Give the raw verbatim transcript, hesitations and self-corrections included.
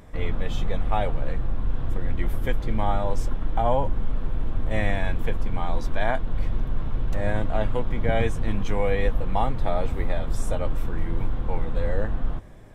a Michigan highway. So we're going to do fifty miles out and fifty miles back. And I hope you guys enjoy the montage we have set up for you over there.